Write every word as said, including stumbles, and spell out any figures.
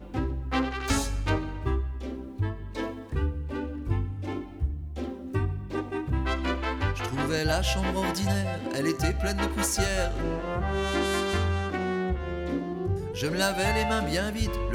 Je trouvais la chambre ordinaire, elle était pleine de poussière. Je me lavais les mains bien vite.